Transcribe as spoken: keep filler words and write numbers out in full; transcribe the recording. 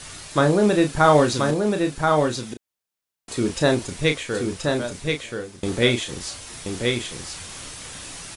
My limited powers, my limited powers of the to attempt the picture, to attempt the picture of impatience, impatience.